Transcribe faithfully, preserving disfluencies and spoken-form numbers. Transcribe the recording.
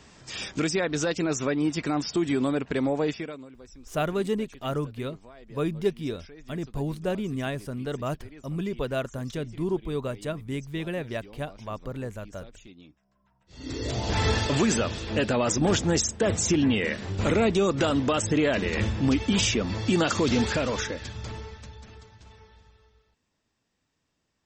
Друзья, обязательно звоните к нам в студию. Номер прямого эфира नौ आठ सौ सार्वजनिक आरोग्य, वैद्यकीय आणि फौजदारी न्याय संदर्भात अंमली पदार्थांच्या दुरुपयोगाच्या वेगवेगळ्या व्याख्या वापरल्या जातात. Вызов – это возможность стать сильнее. Радио Донбасс Реалии. Мы ищем и находим хорошее.